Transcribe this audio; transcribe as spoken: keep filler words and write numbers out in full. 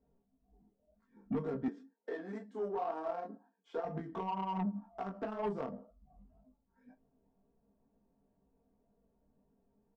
Look at this. A little one shall become a thousand.